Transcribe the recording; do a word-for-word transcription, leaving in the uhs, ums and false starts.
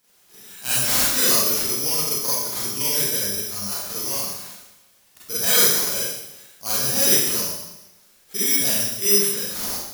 And discovered that one of the prophets had long ago become back to life. But Herod said, "I've heard it, John. Who then is this?"